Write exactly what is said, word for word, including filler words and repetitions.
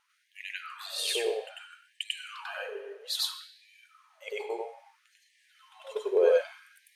une position de, de, de, de écho, notre poème.